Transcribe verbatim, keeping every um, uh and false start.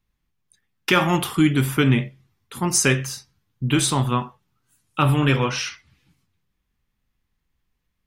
quarante rue de Fenay, trente-sept, deux cent vingt, Avon-les-Roches